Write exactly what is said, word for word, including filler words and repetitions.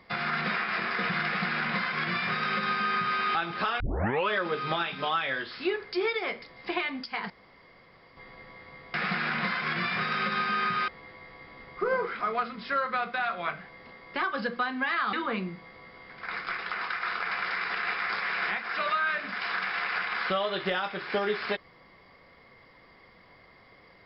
I'm kind of familiar with Mike Myers. You did it! Fantastic. Whew, I wasn't sure about that one. That was a fun round. Doing. Excellent! So the gap is thirty-six.